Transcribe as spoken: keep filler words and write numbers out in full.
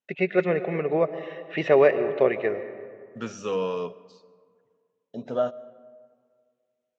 الكيك لازم يكون من جوه فيه سوائل وطري كده. بالظبط. انت بقى